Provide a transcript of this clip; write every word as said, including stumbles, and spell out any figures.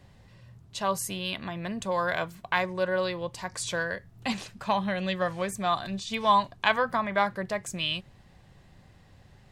Chelsea, my mentor, of I literally will text her and call her and leave her a voicemail, and she won't ever call me back or text me.